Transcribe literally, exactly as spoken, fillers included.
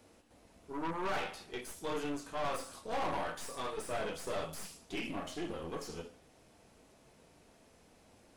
Right. Explosions cause claw marks on the side of subs. Teeth marks too, by the looks of it.